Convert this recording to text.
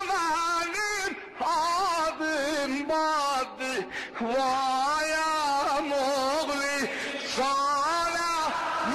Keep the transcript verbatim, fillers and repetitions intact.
zalim adım badı vaya moğli sana